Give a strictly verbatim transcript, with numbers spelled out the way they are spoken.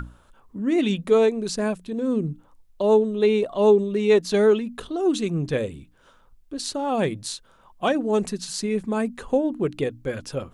Really going this afternoon. Only, only it's early closing day. Besides, I wanted to see if my cold would get better.